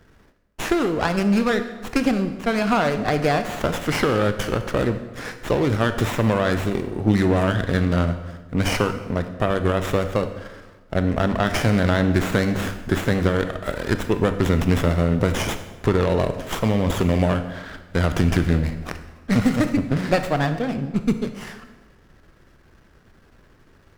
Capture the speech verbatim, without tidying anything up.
True. I mean, you were thinking very hard, I guess. That's for sure. I, t- I try to. It's always hard to summarize who you are in uh, in a short like paragraph. So I thought, I'm I'm action and I'm these things. These things are. Uh, it's what represents me. So let's just put it all out. If someone wants to know more, they have to interview me. That's what I'm doing.